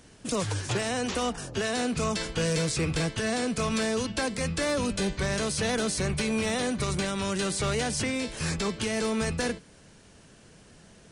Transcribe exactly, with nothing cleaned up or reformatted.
Lento, lento, pero siempre atento. Me gusta que te guste, pero cero sentimientos. Mi amor, yo soy así, no quiero meter